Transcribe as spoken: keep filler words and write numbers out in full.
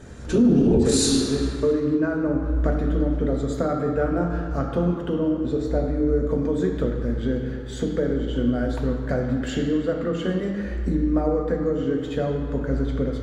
Oryginalną partyturą, która została wydana, a tą, którą zostawił kompozytor. Także super, że maestro Caldi przyjął zaproszenie i mało tego, że chciał pokazać po raz